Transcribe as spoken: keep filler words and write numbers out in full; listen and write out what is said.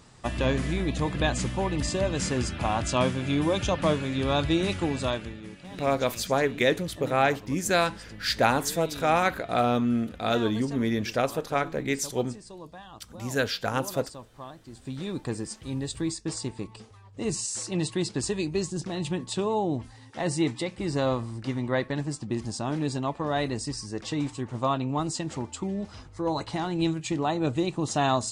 Overview, we talk about supporting services, Parts Overview, Workshop Overview, Vehicles Overview. Paragraph zwei Geltungsbereich, dieser Staatsvertrag, ähm, also der Jugendmedienstaatsvertrag, da geht es darum, dieser Staatsvertrag. This industry-specific business management tool has the objectives of giving great benefits to business owners and operators. This is achieved through providing one central tool for all accounting, inventory, labour, vehicle sales.